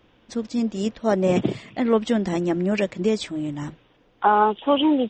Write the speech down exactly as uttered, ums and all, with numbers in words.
促进地拖呢，哎，罗不中他伢没有这肯定穷人啦。啊，促进的